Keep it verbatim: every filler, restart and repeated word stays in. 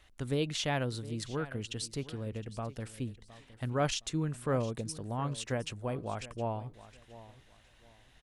The vague shadows of these workers gesticulated about their feet and rushed to and fro against a long stretch of whitewashed wall.